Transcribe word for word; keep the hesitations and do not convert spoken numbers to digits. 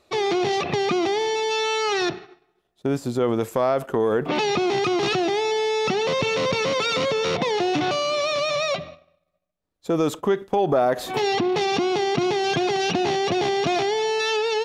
So this is over the five chord. So those quick pullbacks